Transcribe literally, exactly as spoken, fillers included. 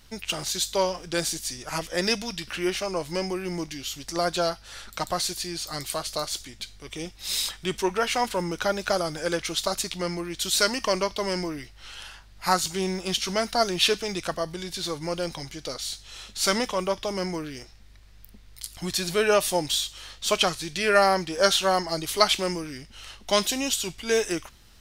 transistor density have enabled the creation of memory modules with larger capacities and faster speed. Okay, the progression from mechanical and electrostatic memory to semiconductor memory has been instrumental in shaping the capabilities of modern computers. Semiconductor memory, with its various forms such as the D RAM, the S RAM, and the flash memory, continues to play a